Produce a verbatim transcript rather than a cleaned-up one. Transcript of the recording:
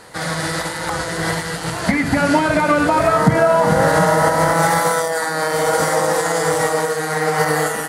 Cristian Muérgano, el más rápido.